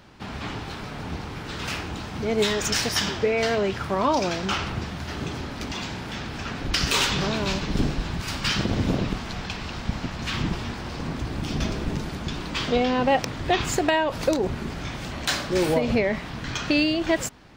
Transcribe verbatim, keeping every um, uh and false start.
It is. It's just barely crawling. Wow. Yeah, that that's about. Ooh. See here. He. That's